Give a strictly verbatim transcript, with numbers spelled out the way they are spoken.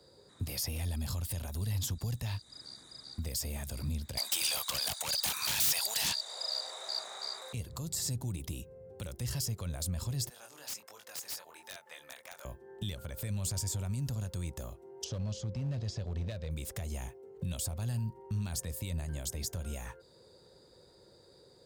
¿Desea la mejor cerradura en su puerta? ¿Desea dormir tranquilo con la puerta más segura? Aircoach Security. Protéjase con las mejores cerraduras y puertas de seguridad del mercado. Le ofrecemos asesoramiento gratuito. Somos su tienda de seguridad en Vizcaya. Nos avalan más de cien años de historia.